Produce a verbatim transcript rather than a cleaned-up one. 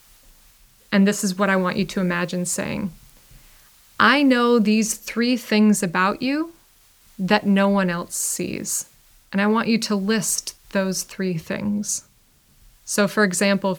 And this is what I want you to imagine saying. I know these three things about you that no one else sees. And I want you to list those three things. So for example,